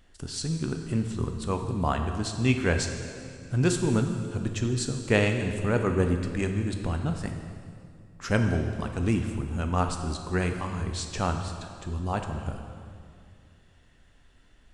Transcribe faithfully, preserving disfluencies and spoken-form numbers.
the singular influence over the mind of this negress, and this woman, habitually so gay and forever ready to be amused by nothing, trembled like a leaf when her master's grey eyes chanced to alight on her.